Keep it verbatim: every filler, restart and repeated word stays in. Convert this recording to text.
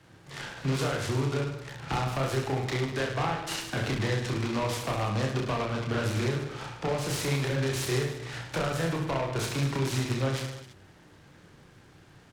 nos ajuda a fazer com que o debate aqui dentro do nosso parlamento, do parlamento brasileiro, possa se engrandecer, trazendo pautas que inclusive nós